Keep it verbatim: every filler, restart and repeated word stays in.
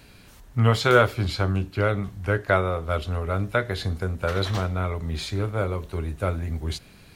No serà fins a mitjan dècada dels noranta que s'intentarà esmenar l'omissió de l'autoritat lingüística.